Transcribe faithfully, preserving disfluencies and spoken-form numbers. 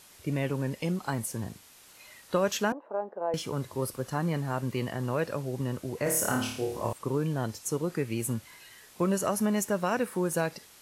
Die Meldungen im Einzelnen. Deutschland, Frankreich und Großbritannien haben den erneut erhobenen U S-Anspruch auf Grönland zurückgewiesen. Bundesaußenminister Wadefuhl sagt,